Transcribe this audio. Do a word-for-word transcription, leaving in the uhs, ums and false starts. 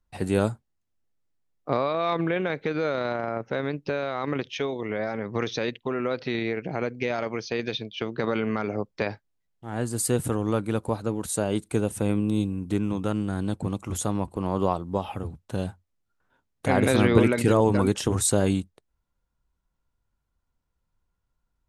هدية. اه، عاملينها كده. فاهم انت؟ عملت شغل يعني في بورسعيد، كل الوقت الرحلات جاية على بورسعيد عشان تشوف جبل الملح وبتاع. عايز اسافر والله، اجيلك واحدة بورسعيد كده فاهمني، ندنو دنا هناك وناكلوا سمك ونقعدوا على البحر وبتاع. انت عارف الناس انا بقالي بيقول لك دي كتير اوي ما جامدة. جيتش بورسعيد.